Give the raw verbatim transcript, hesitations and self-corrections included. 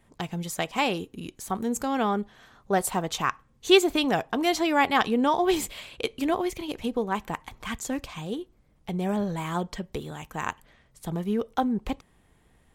Like, I'm just like, hey, something's going on. Let's have a chat. Here's the thing though. I'm going to tell you right now, you're not always, you're not always going to get people like that. And that's okay. And they're allowed to be like that. Some of you are